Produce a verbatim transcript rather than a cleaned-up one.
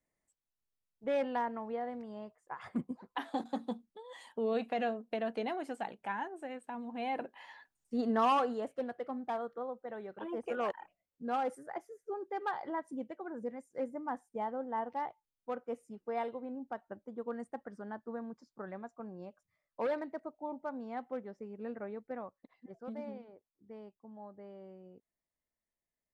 De la novia de mi ex. Ah, Uy, pero, pero tiene muchos alcances esa mujer. sí, no, y es que no te he contado todo, pero yo creo Ay, que eso qué lo... mal. No, ese es, ese es un tema, la siguiente conversación es, es demasiado larga porque sí fue algo bien impactante. Yo con esta persona tuve muchos problemas con mi ex. Obviamente fue culpa mía por yo seguirle el rollo, pero eso de, de como de